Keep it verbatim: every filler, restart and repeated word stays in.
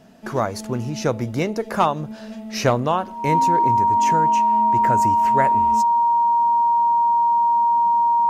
Christ, when he shall begin to come, shall not enter into the church because he threatens.